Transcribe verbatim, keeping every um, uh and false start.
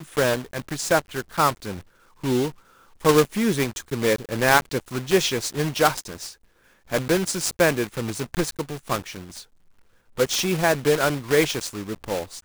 friend and preceptor Compton, who, for refusing to commit an act of flagitious injustice, had been suspended from his episcopal functions. But she had been ungraciously repulsed.